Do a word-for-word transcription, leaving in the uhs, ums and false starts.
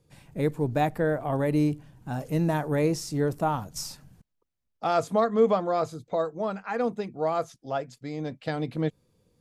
April Becker already uh, in that race. Your thoughts? Uh, smart move on Ross's part. One, I don't think Ross likes being a county commissioner.